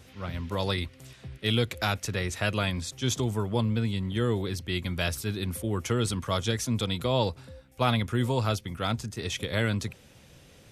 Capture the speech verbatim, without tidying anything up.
Ryan Brolly. A look at today's headlines. Just over one million euro is being invested in four tourism projects in Donegal. Planning approval has been granted to Uisce Éireann to